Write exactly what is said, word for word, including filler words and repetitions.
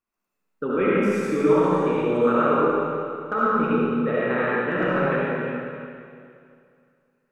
The wind's curiosity was aroused, something that had never happened before.